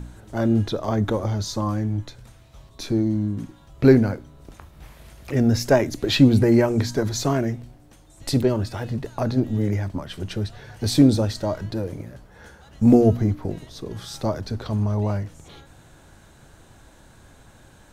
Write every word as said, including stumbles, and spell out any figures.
and I got her signed to Blue Note in the States, but she was their youngest ever signing. To be honest, I, did, I didn't really have much of a choice. As soon as I started doing it, more people sort of started to come my way.